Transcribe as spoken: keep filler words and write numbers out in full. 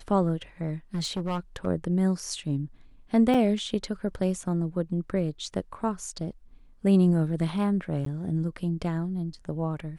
followed her as she walked toward the mill stream, and there she took her place on the wooden bridge that crossed it, leaning over the handrail and looking down into the water.